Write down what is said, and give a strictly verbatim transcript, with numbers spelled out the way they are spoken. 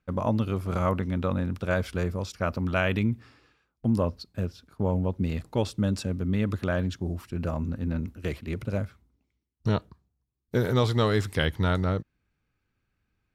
We hebben andere verhoudingen dan in het bedrijfsleven als het gaat om leiding. Omdat het gewoon wat meer kost. Mensen hebben meer begeleidingsbehoeften dan in een regulier bedrijf. Ja. En, en als ik nou even kijk naar, naar